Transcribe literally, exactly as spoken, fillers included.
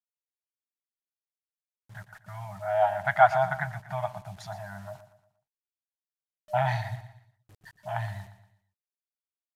دكتور آه، يعني فاكر عشان أنا فاكر دكتورة كنت بتصحي منها. أيوه. أيوه.